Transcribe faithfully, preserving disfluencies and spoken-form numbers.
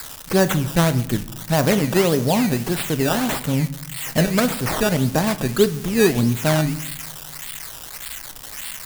Judge thought he could have any girl he wanted just for the ice cream, and it must have set him back a good deal when he found